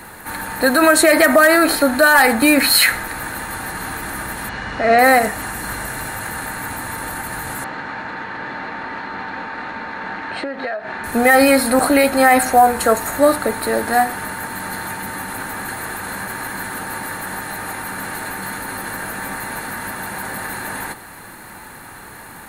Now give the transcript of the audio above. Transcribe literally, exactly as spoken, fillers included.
Ты думаешь, я тебя боюсь? Сюда, иди. Э. Что у тебя? У меня есть двухлетний айфон. Че, фоткать тебя, да?